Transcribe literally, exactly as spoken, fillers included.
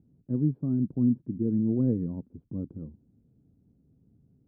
Every sign points to getting away off this plateau.